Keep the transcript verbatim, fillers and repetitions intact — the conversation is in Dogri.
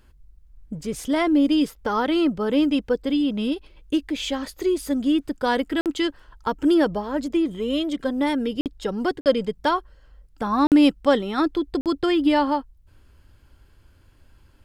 जिसलै मेरी सतारें ब'रें दी भतरी ने इक शास्त्री संगीत कार्यक्रम च अपनी अबाज दी रेंज कन्नै मिगी चंभत करी दित्ता तां में भलेआं तुत्त बुत्त होई गेआ हा।